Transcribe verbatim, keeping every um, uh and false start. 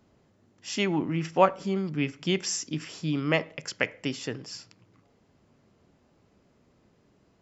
she would reward him with gifts if he met expectations